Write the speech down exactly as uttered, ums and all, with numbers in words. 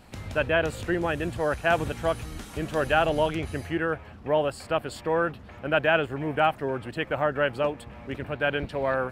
That data is streamlined into our cab of the truck, into our data logging computer where all this stuff is stored, and that data is removed afterwards. We take the hard drives out, we can put that into our